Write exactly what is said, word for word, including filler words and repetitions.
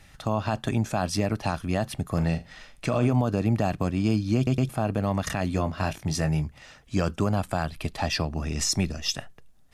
تا حتی این فرضیه رو تقویت میکنه که آیا ما داریم درباره یک یک نفر به نام خیام حرف میزنیم یا دو نفر که تشابه اسمی داشتند.